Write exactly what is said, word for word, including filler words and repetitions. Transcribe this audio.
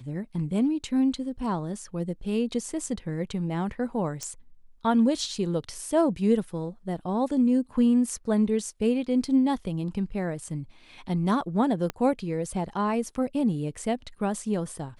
and then returned to the palace, where the page assisted her to mount her horse, on which she looked so beautiful that all the new queen's splendors faded into nothing in comparison, and not one of the courtiers had eyes for any except Graciosa.